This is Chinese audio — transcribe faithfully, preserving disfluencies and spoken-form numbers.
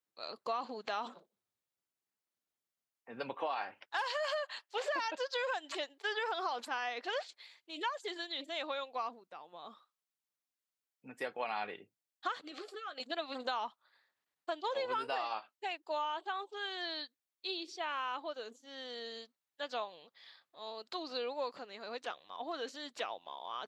呃，刮胡刀。欸、那么快？啊，不是啊，这句很简，这句很好猜。可是你知道，其实女生也会用刮胡刀吗？那这要刮哪里？啊，你不知道？你真的不知道？很多地方可以、啊、可以刮，像是腋下或者是那种，呃，肚子如果可能也会长毛，或者是脚毛啊，